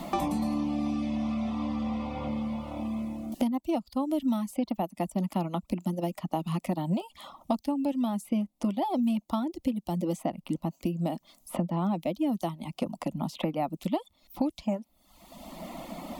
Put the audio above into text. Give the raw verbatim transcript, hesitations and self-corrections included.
දැන් අපි ඔක්තෝබර් මාසයට වැදගත් වෙන කරුණක් පිළිබඳවයි කතා බහ කරන්නේ. ඔක්තෝබර් මාසය තුළ මේ පාන්දු පිළිබඳව සැලකිලිමත් වීම සඳහා වැඩි අවධානයක් යොමු කරන ඕස්ට්‍රේලියාව තුළ ෆුඩ් හෙල්ත්